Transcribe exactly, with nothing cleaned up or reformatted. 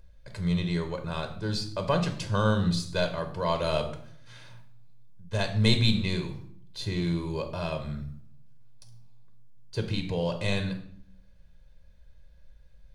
a community or whatnot, there's a bunch of terms that are brought up that may be new to um, to people. And